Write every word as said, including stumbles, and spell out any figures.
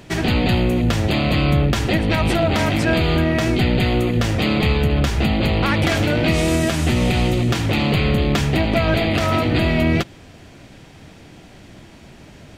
It's not so hard to be. I can't believe you bought it for me.